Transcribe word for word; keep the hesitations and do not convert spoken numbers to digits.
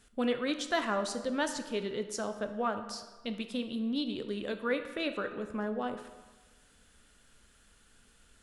When it reached the house, it domesticated itself at once and became immediately a great favorite with my wife.